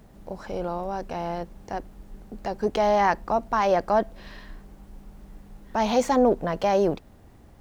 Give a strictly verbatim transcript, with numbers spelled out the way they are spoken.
โอเคแล้วว่าแกแต่แต่คือแกอ่ะก็ไปอ่ะก็ไปให้สนุกนะแกอยู่